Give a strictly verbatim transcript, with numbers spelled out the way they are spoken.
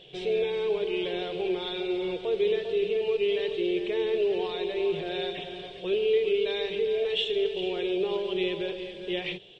ما ولاهم عن قبلتهم التي كانوا عليها قل لله المشرق والمغرب